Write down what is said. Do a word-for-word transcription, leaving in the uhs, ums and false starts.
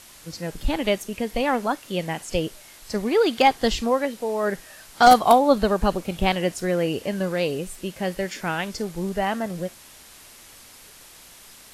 to know the candidates, because they are lucky in that state to really get the smorgasbord of all of the Republican candidates really in the race, because they're trying to woo them and win